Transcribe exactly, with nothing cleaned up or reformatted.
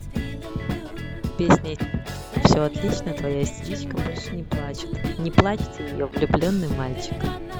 Песня «Все отлично, твоя истеричка больше не плачет». Не плачьте ее, влюбленный мальчик.